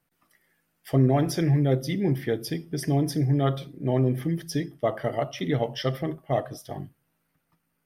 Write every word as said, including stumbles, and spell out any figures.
Von neunzehnhundertsiebenundvierzig bis neunzehnhundertneunundfünfzig war Karatschi die Hauptstadt von Pakistan.